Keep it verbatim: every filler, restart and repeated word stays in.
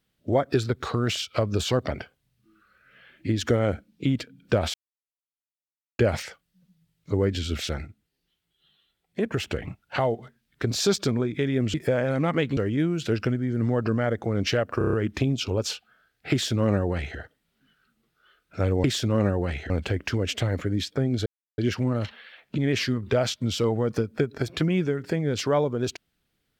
What is the curse of the serpent? He's going to eat dust. Death, the wages of sin. Interesting how consistently idioms, and I'm not making are used. There's going to be even a more dramatic one in chapter eighteen, so let's hasten on our way here. I don't want to hasten on our way here. I don't want to take too much time for these things. I just want to, an issue of dust and so forth. That, that, that to me, the thing that's relevant is